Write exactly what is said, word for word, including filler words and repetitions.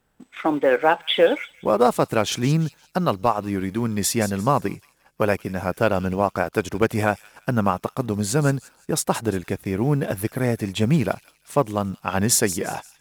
from the rapture. وأضافت راشلين أن البعض يريدون نسيان الماضي، ولكنها ترى من واقع تجربتها أن مع تقدم الزمن يستحضر الكثيرون الذكريات الجميلة فضلا عن السيئة.